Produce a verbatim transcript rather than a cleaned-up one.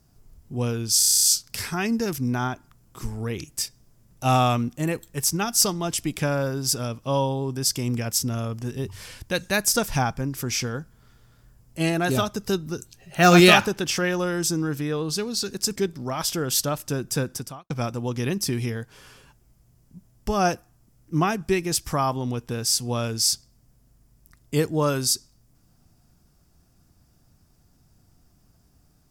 was kind of not great. Um, and it, it's not so much because of, oh, this game got snubbed. It, that that stuff happened for sure. And I yeah. thought that the, the hell I yeah. thought that the trailers and reveals, it was it's a good roster of stuff to, to to talk about that we'll get into here. But my biggest problem with this was it was